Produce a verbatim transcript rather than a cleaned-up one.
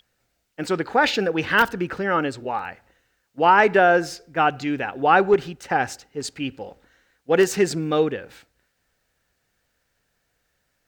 And so the question that we have to be clear on is why? Why does God do that? Why would he test his people? What is his motive?